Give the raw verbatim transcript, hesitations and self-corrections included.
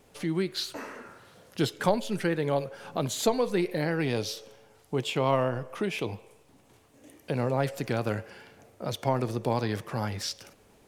few weeks, just concentrating on, on some of the areas which are crucial in our life together as part of the body of Christ.